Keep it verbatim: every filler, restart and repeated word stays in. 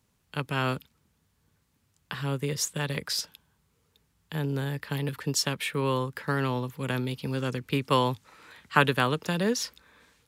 about how the aesthetics and the kind of conceptual kernel of what I'm making with other people, how developed that is.